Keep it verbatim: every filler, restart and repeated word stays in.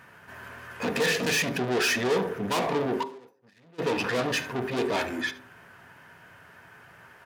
Aquesta situació va provocar la fugida dels grans propietaris.